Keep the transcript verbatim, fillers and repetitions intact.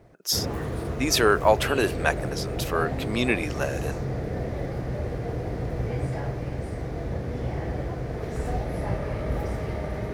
It's, these are alternative mechanisms for community-led and